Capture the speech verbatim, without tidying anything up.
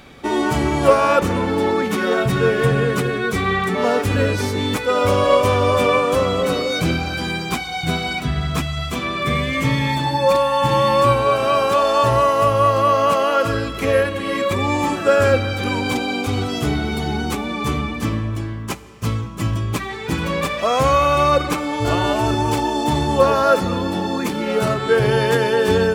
Arrúllame, madrecita, igual que mi juventud. Arrú, arrúllame.